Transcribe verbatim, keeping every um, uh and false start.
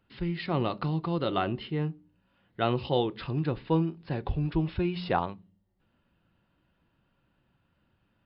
飞上了高高的蓝天，然后乘着风在空中飞翔。